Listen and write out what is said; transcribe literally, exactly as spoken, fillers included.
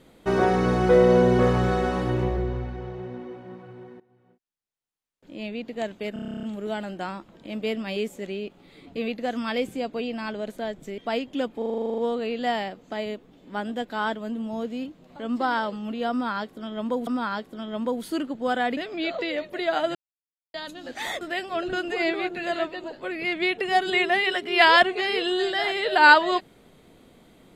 என் வீட்டுக்காரர் பேர் முருகானந்தான், என் பேர் மகேஸ்வரி. என் வீட்டுக்காரர் மலேசியா போய் நாலு வருஷம் ஆச்சு. பைக்ல போகையில வந்த கார் வந்து மோதி ரொம்ப முடியாம ஆக்சிடென்ட், ரொம்ப ஆக்சிடென்ட், ரொம்ப உசுருக்கு போராடி மீட்டு எப்படியாவது கொண்டு வந்து என் வீட்டுக்காரர் என் வீட்டுக்காரர் எனக்கு யாருமே இல்லை. லாபம்